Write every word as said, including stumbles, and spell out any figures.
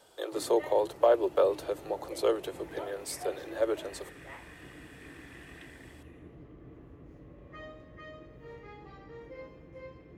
in the so-called Bible Belt have more conservative opinions than inhabitants of